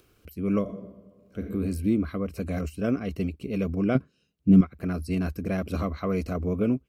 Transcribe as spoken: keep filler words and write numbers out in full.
زيبلو ركب حزبي محبر تغاير السودان ايتم كيله بولا نمعكنات زينات تግራይ بزخاب حواليتا بوغنو